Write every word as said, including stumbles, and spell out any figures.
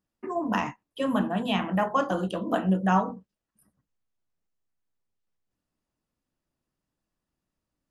đúng không bạn? Chứ mình ở nhà mình đâu có tự chủng bệnh được đâu.